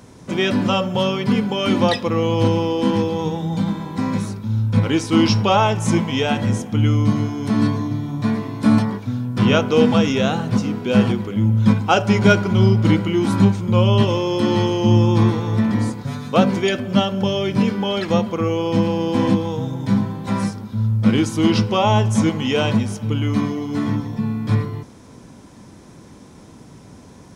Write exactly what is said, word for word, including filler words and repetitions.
Ответ на мой немой вопрос. Рисуешь пальцем, я не сплю. Я дома, я тебя люблю, а ты к окну приплюснув нос. В ответ на мой немой вопрос. Рисуешь пальцем, я не сплю.